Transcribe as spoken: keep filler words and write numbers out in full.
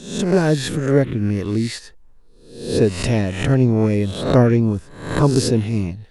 Just for directing me, at least, said Tad, turning away and starting with compass in hand.